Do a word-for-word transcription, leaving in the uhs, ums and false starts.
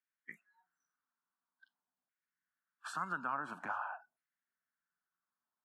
Sons and daughters of God.